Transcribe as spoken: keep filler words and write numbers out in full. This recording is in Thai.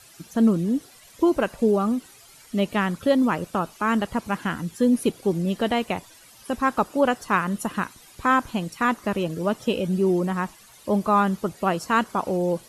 สนุนผู้ประท้วงในการเคลื่อนไหวต่อต้านรัฐประหารซึ่งสิบกลุ่มนี้ก็ได้แก่สภากอบกู้รัฐฉานสหภาพแห่งชาติกะเหรี่ยงหรือว่า เค เอ็น ยู นะคะองค์กรปลดปล่อยชาติปาโอ